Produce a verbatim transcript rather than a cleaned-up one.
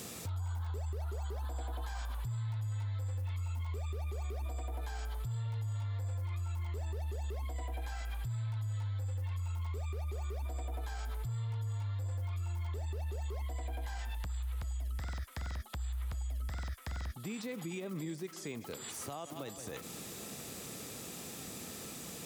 DJ B M music centre सात mile से